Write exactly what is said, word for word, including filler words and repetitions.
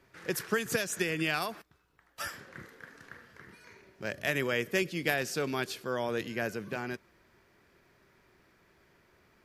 It's Princess Danielle. But anyway, thank you guys so much for all that you guys have done.